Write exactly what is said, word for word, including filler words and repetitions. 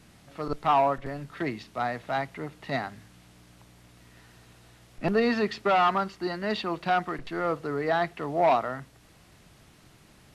for the power to increase by a factor of ten. In these experiments, the initial temperature of the reactor water